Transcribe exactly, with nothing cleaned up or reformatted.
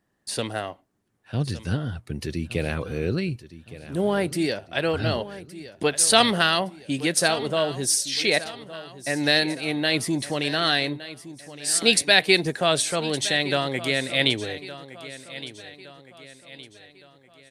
somehow. How did somehow. that happen? Did he get out early? Did he get out? No idea. I don't know. No idea. But somehow he gets out with all his shit, and then in nineteen twenty-nine sneaks back in to cause trouble in Shandong again anyway.